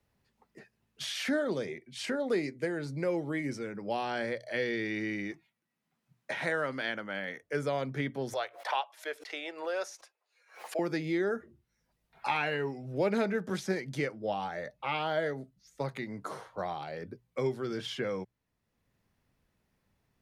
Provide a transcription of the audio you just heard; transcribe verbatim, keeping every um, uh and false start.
surely, surely there's no reason why a harem anime is on people's like top fifteen list for the year. I one hundred percent get why. I fucking cried over this show.